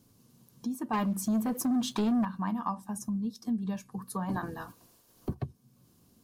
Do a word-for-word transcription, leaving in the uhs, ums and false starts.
Diese beiden Zielsetzungen stehen nach meiner Auffassung nicht im Widerspruch zueinander.